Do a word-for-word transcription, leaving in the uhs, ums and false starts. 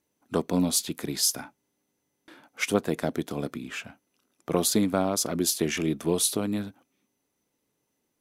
do plnosti Krista. V štvrtej kapitole píše: Prosím vás, aby ste žili dôstojne